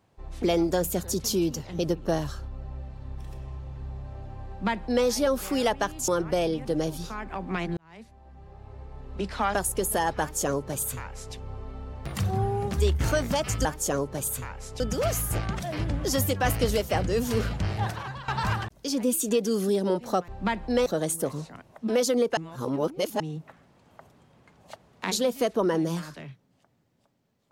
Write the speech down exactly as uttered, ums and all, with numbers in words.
pleine d'incertitude et de peur. Mais j'ai enfoui la partie moins belle de ma vie, parce que ça appartient au passé. Des crevettes appartiennent au passé. Douce, je sais pas ce que je vais faire de vous. J'ai décidé d'ouvrir mon propre restaurant, mais je ne l'ai pas en moi. Je l'ai fait pour ma mère.